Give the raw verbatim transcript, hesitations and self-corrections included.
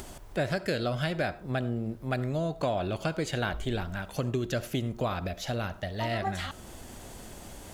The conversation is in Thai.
แต่ถ้าเกิดเราให้แบบมันมันโง่ก่อนแล้วค่อยไปฉลาดทีหลังอ่ะคนดูจะฟินกว่าแบบฉลาดแต่แรกนะ